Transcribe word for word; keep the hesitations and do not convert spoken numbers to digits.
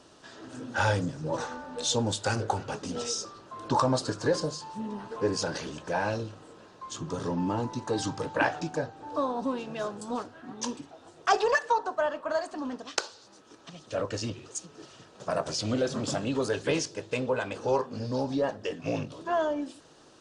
Ay, mi amor, somos tan compatibles. Tú jamás te estresas. Eres angelical, súper romántica y súper práctica. Ay, mi amor. Hay una foto para recordar este momento, ¿va? A ver. Claro que sí. Sí. Para presumirles a mis amigos del Face que tengo la mejor novia del mundo. Ay.